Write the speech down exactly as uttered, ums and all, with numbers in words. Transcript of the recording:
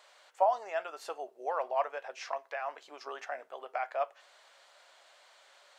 Following the end of the Civil War, a lot of it had shrunk down, but he was really trying to build it back up.